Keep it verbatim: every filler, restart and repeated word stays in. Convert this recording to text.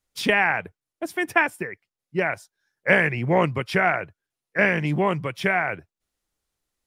Chad. That's fantastic. Yes. Anyone but Chad. Anyone but Chad.